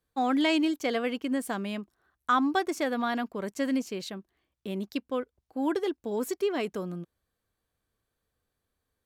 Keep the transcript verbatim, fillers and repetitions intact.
ഓൺലൈനിൽ ചെലവഴിക്കുന്ന സമയം അമ്പത് ശതമാനം കുറച്ചതിന് ശേഷം എനിക്ക് ഇപ്പോൾ കൂടുതൽ പോസിറ്റീവ് ആയി തോന്നുന്നു.